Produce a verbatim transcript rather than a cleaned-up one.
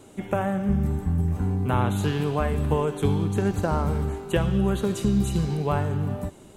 一般，那是外婆拄着杖，将我手轻轻挽。